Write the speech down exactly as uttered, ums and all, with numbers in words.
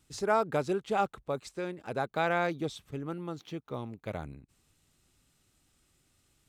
اسرا غزل چھِ اکھ پاکِستٲنۍ اداکارہ یۄس فلمَن منٛز چھِ کٲم کران۔